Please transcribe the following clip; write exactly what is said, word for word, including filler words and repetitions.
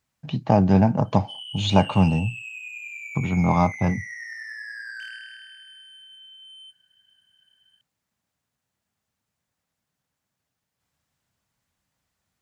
Capitale de l'Inde. Attends, je la connais. Faut que je me rappelle.